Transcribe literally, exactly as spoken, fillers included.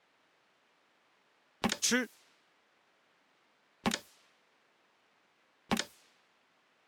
吃。